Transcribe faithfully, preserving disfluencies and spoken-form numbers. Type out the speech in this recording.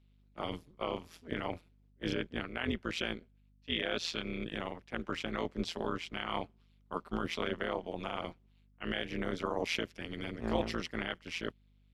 of, of you know, is it, you know, ninety percent T S and, you know, ten percent open source now or commercially available now? I imagine those are all shifting, and then the mm-hmm. culture is going to have to shift.